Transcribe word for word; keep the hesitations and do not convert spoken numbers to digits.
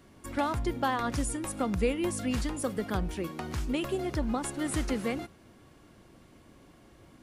crafted by artisans from various regions of the country, making it a must-visit event.